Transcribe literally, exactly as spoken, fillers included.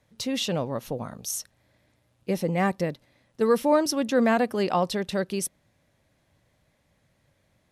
constitutional reforms. If enacted, the reforms would dramatically alter Turkey's